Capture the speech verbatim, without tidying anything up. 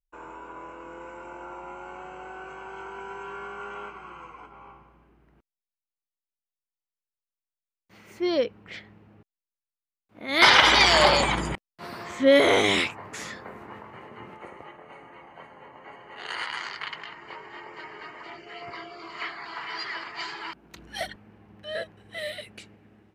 Fix. Fix.